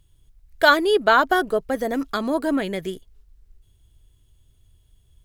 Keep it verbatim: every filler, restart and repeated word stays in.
కాని బాబా గొప్పదనం అమోఘమైనది.